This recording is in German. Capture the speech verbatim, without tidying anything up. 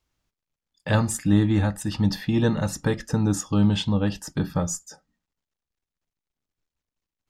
Ernst Levy hat sich mit vielen Aspekten des römischen Rechts befasst.